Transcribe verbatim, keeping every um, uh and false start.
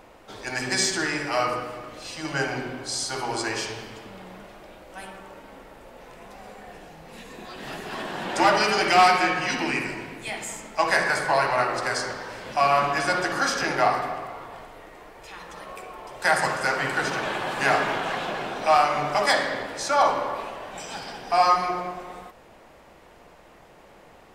In the history of human civilization, do I believe in the God that you believe in? Yes. Okay, that's probably what I was guessing. Um, is that the Christian God? Catholic. Catholic, that'd be Christian. Yeah. Um, okay, so, um,